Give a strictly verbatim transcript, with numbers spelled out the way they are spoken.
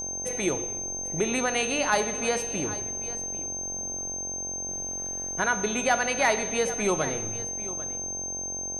PO, बिल्ली बनेगी IBPS PO, है ना, बिल्ली क्या बनेगी आईबीपीएस पीओ बनेगी।